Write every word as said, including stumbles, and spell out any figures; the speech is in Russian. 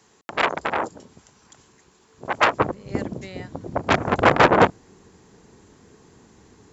вербия